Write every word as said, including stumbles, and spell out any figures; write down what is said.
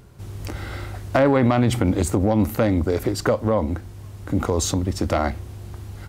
Airway management is the one thing that if it's got wrong can cause somebody to die.